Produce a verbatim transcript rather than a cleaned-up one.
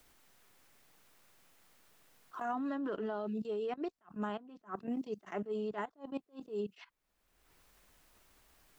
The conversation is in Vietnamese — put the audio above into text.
Không, em lựa lờm gì, em biết tập mà, em đi tập thì tại vì đã chơi P-T thì